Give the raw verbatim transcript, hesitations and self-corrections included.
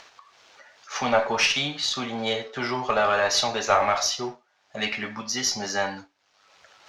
Funakoshi soulignait toujours la relation des arts martiaux avec le bouddhisme zen.